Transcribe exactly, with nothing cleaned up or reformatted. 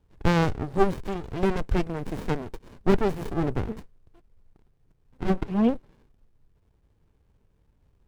uh, hosting Lunar Pregnancy Summit. What was this all about? Okay.